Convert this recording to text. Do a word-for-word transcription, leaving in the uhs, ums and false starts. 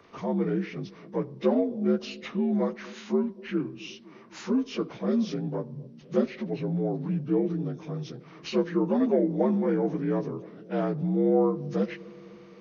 combinations, but don't mix too much fruit juice. Fruits are cleansing, but vegetables are more rebuilding than cleansing. So if you're going to go one way over the other, add more vegetables.